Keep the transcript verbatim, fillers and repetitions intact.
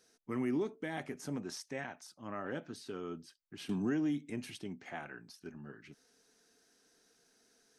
When we look back at some of the stats on our episodes, there's some really interesting patterns that emerge.